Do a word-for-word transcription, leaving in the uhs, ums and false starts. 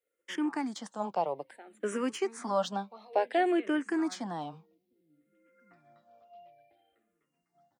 большим количеством коробок. Звучит сложно. Пока мы только начинаем.